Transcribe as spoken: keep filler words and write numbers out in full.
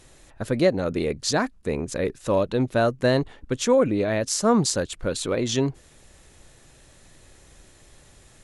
I forget now the exact things I thought and felt then, but surely I had some such persuasion.